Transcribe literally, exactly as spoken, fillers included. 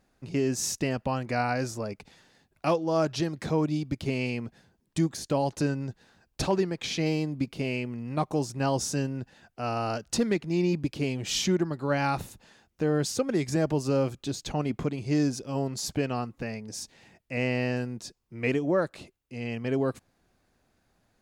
his stamp on guys like Outlaw Jim Cody became Duke Dalton. Tully McShane became Knuckles Nelson. Uh, Tim McNeely became Shooter McGrath. There are so many examples of just Tony putting his own spin on things and made it work and made it work.